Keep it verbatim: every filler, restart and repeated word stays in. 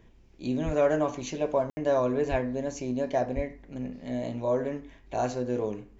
Even without an official appointment, there always had been a senior cabinet uh, involved in tasks with the role.